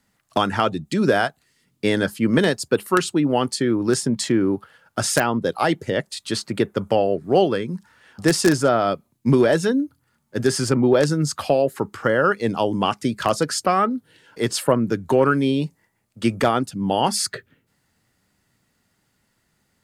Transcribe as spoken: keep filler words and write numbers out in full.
on how to do that in a few minutes. But first, we want to listen to a sound that I picked just to get the ball rolling. This is a muezzin. This is a muezzin's call for prayer in Almaty, Kazakhstan. It's from the Gorny Gigant Mosque.